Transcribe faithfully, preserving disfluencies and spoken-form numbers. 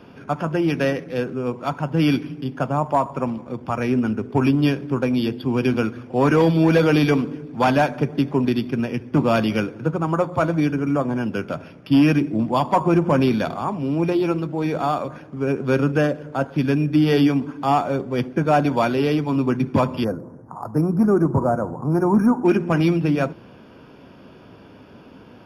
ആ കഥയുടെ ആ കഥയിൽ ഈ കഥാപാത്രം പറയുന്നുണ്ട്, പൊളിഞ്ഞു തുടങ്ങിയ ചുവരുകൾ, ഓരോ മൂലകളിലും വല കെട്ടിക്കൊണ്ടിരിക്കുന്ന എട്ടുകാലികൾ. ഇതൊക്കെ നമ്മുടെ പല വീടുകളിലും അങ്ങനെ ഉണ്ട് കേട്ടോ. കീറി, വാപ്പാക്കൊരു പണിയില്ല, ആ മൂലയിലൊന്ന് പോയി ആ വെറുതെ ആ ചിലന്തിയെയും ആ എട്ടുകാലി വലയെയും ഒന്ന് വെടിപ്പാക്കിയാൽ അതെങ്കിലും ഒരു ഉപകാരവും. അങ്ങനെ ഒരു ഒരു പണിയും ചെയ്യാത്ത